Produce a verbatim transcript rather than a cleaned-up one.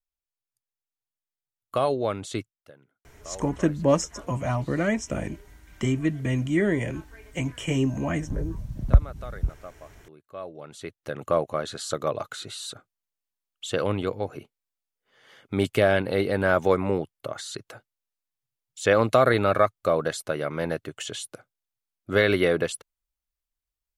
Kauan sitten. Sculpted busts of Albert Einstein, David Ben-Gurion, and Chaim Weizmann. Tämä tarina tapahtui kauan sitten kaukaisessa galaksissa. Se on jo ohi. Mikään ei enää voi muuttaa sitä. Se on tarina rakkaudesta ja menetyksestä, veljeydestä